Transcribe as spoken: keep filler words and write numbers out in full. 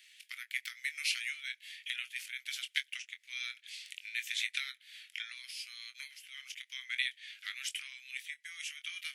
para que también nos ayude en los diferentes aspectos que puedan necesitar los uh, nuevos ciudadanos que puedan venir a nuestro municipio y sobre todo también